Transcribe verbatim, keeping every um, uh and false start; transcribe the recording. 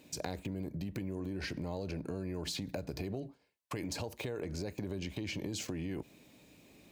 acumen, deepen your leadership knowledge, and earn your seat at the table, Creighton's healthcare executive education is for you.